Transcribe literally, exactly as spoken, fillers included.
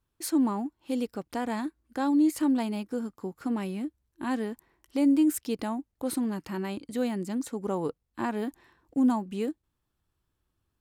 बे समाव हेलिकप्तारा गावनि सामलायनाय गोहोखौ खोमायो आरो लेन्दिं स्किदआव गसंना थानाय जयानजों सौग्रावो आरो उनाव बियो